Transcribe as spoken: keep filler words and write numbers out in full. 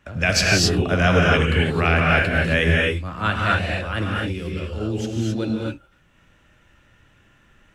That's cool. That would have been a cool ride back in the day. My aunt had that. I didn't feel the old school one.